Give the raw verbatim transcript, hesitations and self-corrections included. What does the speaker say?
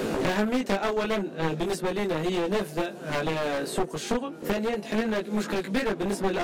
أهميتها أولا بالنسبة لنا هي نافذة على سوق الشغل، ثانيا تحل لنا مشكلة كبيرة بالنسبة